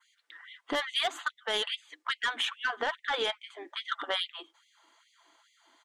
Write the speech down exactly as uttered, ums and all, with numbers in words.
Tamedyazt taqbaylit tewwi-d amecwar d alqayan di tmetti taqbaylit.